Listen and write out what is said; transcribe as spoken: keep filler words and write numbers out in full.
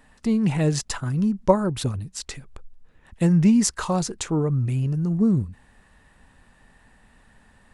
sting has tiny barbs on its tip, and these cause it to remain in the wound.